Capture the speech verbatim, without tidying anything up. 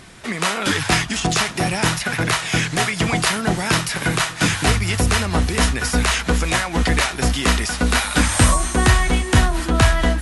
Mi madre, you should check that out. Maybe you ain't turn around. Maybe it's none of my business. But for now, work it out. Let's get this.